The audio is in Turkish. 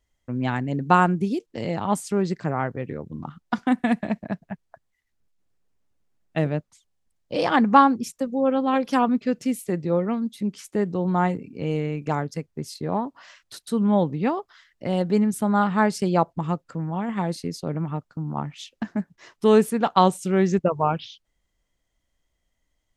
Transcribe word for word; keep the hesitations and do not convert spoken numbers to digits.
Yani hani ben değil, e, astroloji karar veriyor buna. Evet. E yani ben işte bu aralar kendimi kötü hissediyorum. Çünkü işte dolunay e, gerçekleşiyor. Tutulma oluyor. E, benim sana her şeyi yapma hakkım var. Her şeyi söyleme hakkım var. Dolayısıyla astroloji de var.